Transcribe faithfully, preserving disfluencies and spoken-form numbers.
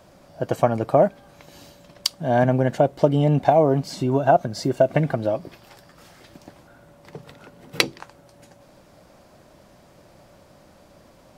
at the front of the car. And I'm going to try plugging in power and see what happens, see if that pin comes out.